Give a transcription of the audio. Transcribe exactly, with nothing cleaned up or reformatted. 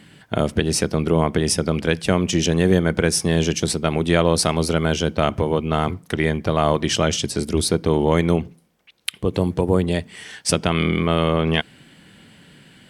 v päťdesiatom druhom a päťdesiatom treťom Čiže nevieme presne, že čo sa tam udialo. Samozrejme, že tá pôvodná klientela odišla ešte cez druhú svetovú vojnu. Potom po vojne sa tam nejak